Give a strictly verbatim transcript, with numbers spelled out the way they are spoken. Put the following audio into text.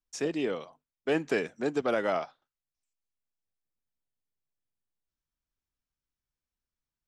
¿Serio? Vente, vente para acá.